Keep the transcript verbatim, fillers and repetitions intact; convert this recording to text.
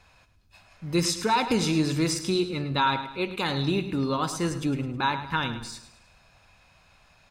This strategy is risky in that it can lead to losses during bad times.